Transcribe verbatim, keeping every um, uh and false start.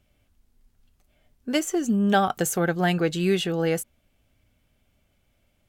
This is not the sort of language usually